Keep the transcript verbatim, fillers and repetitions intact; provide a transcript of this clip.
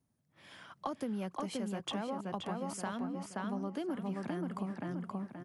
O tym, jak to się zaczęło, opowie sam Wolodymyr Wichrенко.